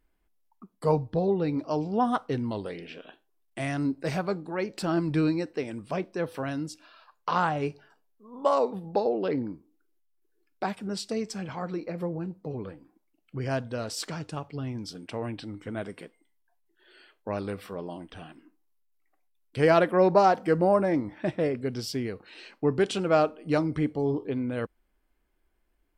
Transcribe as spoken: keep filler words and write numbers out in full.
go bowling a lot in Malaysia, and they have a great time doing it. They invite their friends. I love bowling. Back in the States, I'd hardly ever went bowling. We had uh, Skytop Lanes in Torrington, Connecticut, where I lived for a long time. Chaotic Robot, good morning. Hey, good to see you. We're bitching about young people in their